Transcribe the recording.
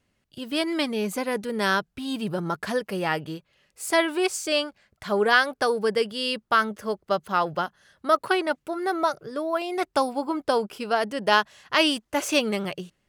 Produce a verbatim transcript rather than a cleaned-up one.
Event manager ꯑꯗꯨꯅ ꯄꯤꯔꯤꯕ ꯃꯈꯜ ꯀꯌꯥꯒꯤ ꯁꯔꯚꯤꯁꯁꯤꯡ, ꯊꯧꯔꯥꯡ ꯇꯧꯕꯗꯒꯤ ꯄꯥꯡꯊꯣꯛꯄ ꯐꯥꯎꯕ, ꯃꯈꯣꯏꯅ ꯄꯨꯝꯅꯃꯛ ꯂꯣꯏꯅ ꯇꯧꯕꯒꯨꯝ ꯇꯧꯈꯤꯕ ꯑꯗꯨꯗ ꯑꯩ ꯇꯁꯦꯡꯅ ꯉꯛꯏ ꯫